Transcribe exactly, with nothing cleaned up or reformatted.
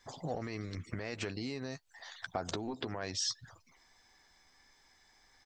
homem médio ali, né? Adulto, mas